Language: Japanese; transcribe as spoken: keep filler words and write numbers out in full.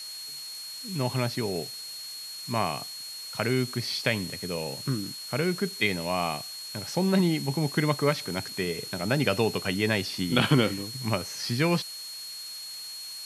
の話をまあ軽くしたいんだけど、うん、軽くっていうのはなんかそんなに僕も車詳しくなくてなんか何がどうとか言えないし、まあ市場